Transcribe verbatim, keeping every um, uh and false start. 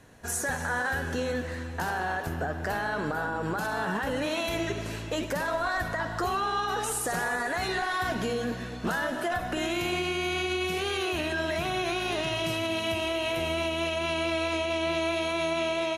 sa akin at baka mamahalin. Ikaw at ako sana'y laging magkapiling.